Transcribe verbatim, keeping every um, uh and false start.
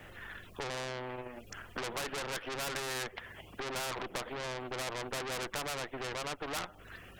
con los bailes regionales de la agrupación de la rondalla de Tama de aquí de Granátula,